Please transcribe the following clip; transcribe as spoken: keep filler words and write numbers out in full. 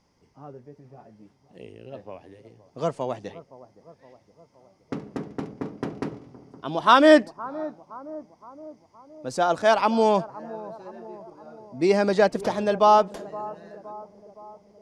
هذا البيت اللي قاعد فيه. اي غرفة واحدة. هي. غرفة واحدة. هي. غرفة واحدة. غرفة واحدة. عمو حامد. مساء الخير عمو. بيها مجال تفتح لنا الباب؟